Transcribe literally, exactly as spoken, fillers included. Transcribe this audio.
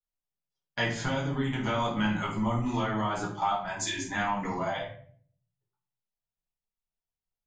A further redevelopment of modern low-rise apartments is now underway.